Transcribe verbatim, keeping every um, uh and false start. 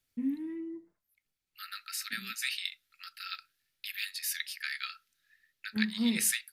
うーん。まあ、なんかそれはぜひまたリベンジする機会が、なんかイギリうんはい。ス行く